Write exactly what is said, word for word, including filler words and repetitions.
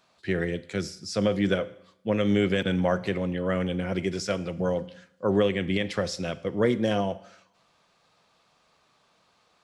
period, because some of you that want to move in and market on your own and know how to get this out in the world are really going to be interested in that. But right now,